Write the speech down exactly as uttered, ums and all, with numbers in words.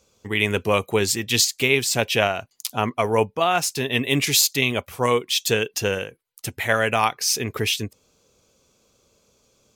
reading the book was it just gave such a um, a robust and, and interesting approach to to to paradox in Christian.